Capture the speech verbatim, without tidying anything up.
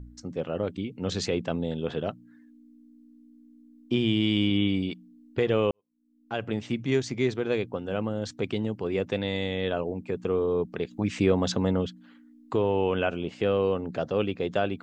bastante raro aquí. No sé si ahí también lo será. Y... Pero al principio sí que es verdad que cuando era más pequeño podía tener algún que otro prejuicio más o menos con la religión católica y tal, y